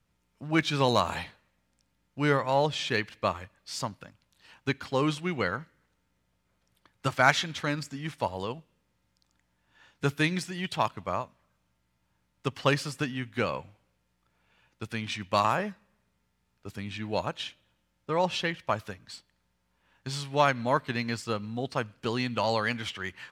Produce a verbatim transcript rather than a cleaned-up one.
which is a lie. We are all shaped by something. The clothes we wear, the fashion trends that you follow, the things that you talk about, the places that you go, the things you buy, the things you watch, they're all shaped by things. This is why marketing is a multi-billion dollar industry.